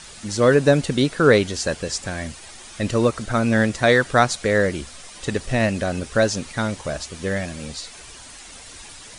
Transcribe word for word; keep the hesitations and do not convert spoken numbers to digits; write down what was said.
exhorted them to be courageous at this time, and to look upon their entire prosperity to depend on the present conquest of their enemies.